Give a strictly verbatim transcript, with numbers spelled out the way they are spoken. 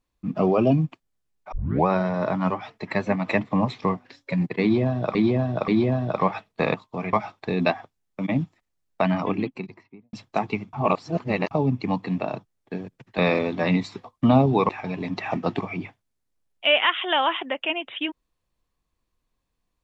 أولا، وأنا رحت كذا مكان في مصر، رحت اسكندرية، هي هي رحت سوري رحت دهب. تمام. فأنا هقول لك الإكسبيرينس بتاعتي في البحر شغالة، أو أنت ممكن بقى ت- ت- العين السخنة وروح الحاجة اللي أنت حابة تروحيها. ايه احلى واحدة كانت فيهم؟